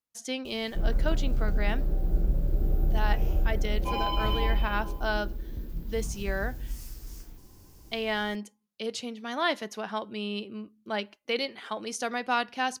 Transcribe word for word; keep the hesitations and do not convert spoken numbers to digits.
investing in a coaching program that I did for the earlier half of this year, and it changed my life. It's what helped me, like, they didn't help me start my podcast,